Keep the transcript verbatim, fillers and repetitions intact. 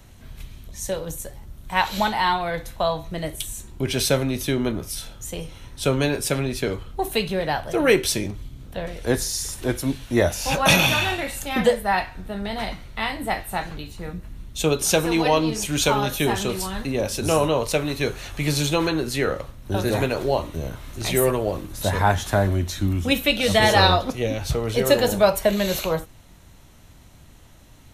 So it was at one hour, twelve minutes. Which is seventy-two minutes. See. So minute seventy-two. We'll figure it out later. The rape scene. The rape. It's, it's, yes. Well, what I don't understand the, is that the minute ends at seventy-two. So it's seventy-one so through seventy-two. So it's, yes. No, no, it's seventy-two. Because there's no minute zero. There's okay. minute one. Yeah. Zero to one. It's the so. hashtag we choose. We figured that out. Yeah, so we're zero It took us one. about ten minutes worth.